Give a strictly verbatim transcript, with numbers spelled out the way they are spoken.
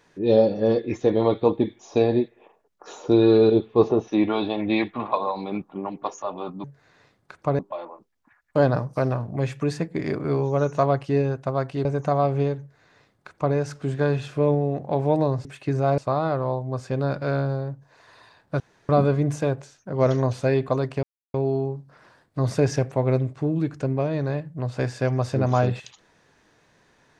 É, é, isso é mesmo aquele tipo de série que se fosse a sair hoje em dia provavelmente não passava do Que parece. Pilot. Vai não, vai não. Mas por isso é que eu, eu agora estava aqui, a- estava aqui, até estava a ver que parece que os gajos vão ao volão se pesquisar ou alguma cena a, a temporada vinte e sete. Agora não sei qual é que é o. Não sei se é para o grande público também, né? Não sei se é uma cena Sim. mais.